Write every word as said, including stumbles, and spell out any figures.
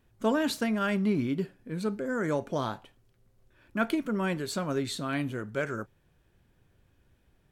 The last thing I need is a burial plot. Now keep in mind that some of these signs are better